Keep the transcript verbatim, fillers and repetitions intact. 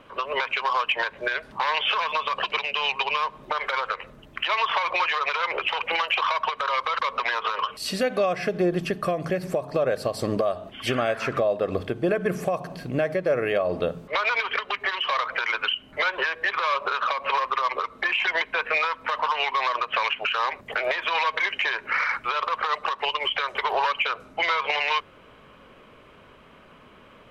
Məhkəmə hakimiyyətinin hansı azadlı durumda olduğuna mən bələdəm. Yalnız xalqıma güvənirəm, çox güman ki, xalqla bərabər addımlayacağıq. Sizə qarşı dedi ki, konkret faktlar əsasında cinayət işi qaldırılıbdır. Belə bir fakt nə qədər realdır? Məndən ötürü bu gülüş xarakterlidir. Mən e, bir daha xatırladıram, beş il müddətində prokuror orqanlarında çalışmışam. Necə ola bilir ki, Zərdab rayon prokurorluğu müstəntiqi olarkən bu məzmunlu